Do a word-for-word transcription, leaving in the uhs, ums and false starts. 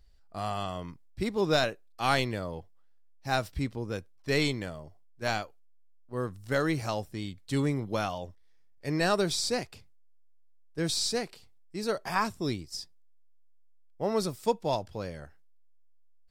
Um, people that I know have people that they know that were very healthy, doing well, and now they're sick. They're sick. These are athletes. One was a football player.